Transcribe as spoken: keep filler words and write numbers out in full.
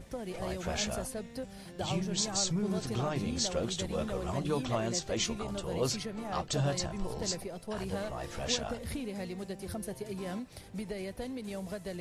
Refresher. Use smooth gliding strokes to work around your client's facial contours up to her temples and apply pressure.